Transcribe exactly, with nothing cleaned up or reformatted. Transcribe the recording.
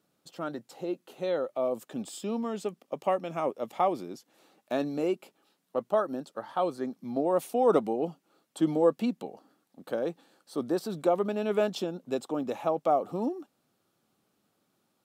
is trying to take care of consumers of apartment ho- of houses and make apartments or housing more affordable to more people, okay? So this is government intervention that's going to help out whom?